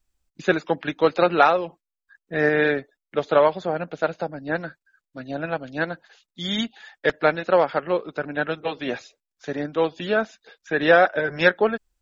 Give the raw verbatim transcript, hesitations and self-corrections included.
y se les complicó el traslado. Eh, los trabajos se van a empezar hasta mañana, mañana en la mañana, y el plan es trabajarlo, terminarlo en dos días. Sería en dos días, sería eh, miércoles.